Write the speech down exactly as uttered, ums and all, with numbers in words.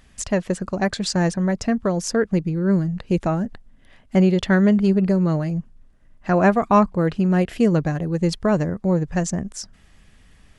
must have physical exercise or my temper will certainly be ruined, he thought, and he determined he would go mowing, however awkward he might feel about it with his brother or the peasants.